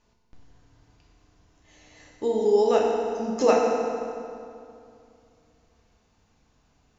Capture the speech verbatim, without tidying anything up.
lola кукла